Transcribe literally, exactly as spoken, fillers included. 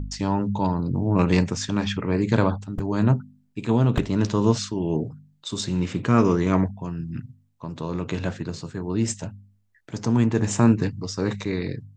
con una orientación ayurvédica era bastante buena y que bueno, que tiene todo su, su significado, digamos, con, con todo lo que es la filosofía budista. Pero está muy interesante, vos sabés que